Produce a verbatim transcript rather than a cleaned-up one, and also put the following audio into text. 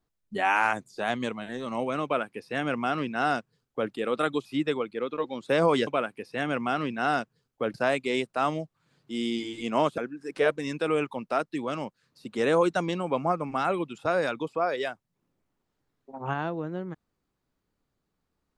Ya, ¿sabes? Mi hermano dijo, no, bueno, para las que sea, mi hermano, y nada, cualquier otra cosita, cualquier otro consejo, ya para las que sea, mi hermano, y nada, cual sabe que ahí estamos, y, y no, o sea, queda pendiente lo del contacto, y bueno, si quieres hoy también nos vamos a tomar algo, tú sabes, algo suave ya. Ah, bueno, hermano.